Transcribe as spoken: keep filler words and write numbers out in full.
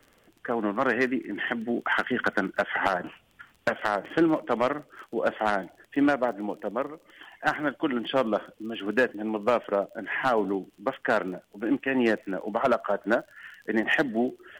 كون المرة هذه نحب حقيقة أفعال أفعال في المؤتمر وأفعال فيما بعد المؤتمر. احنا الكل ان شاء الله مجهوداتنا المتضافرة نحاولوا بأفكارنا وبإمكانياتنا وبعلاقاتنا ان نحبوا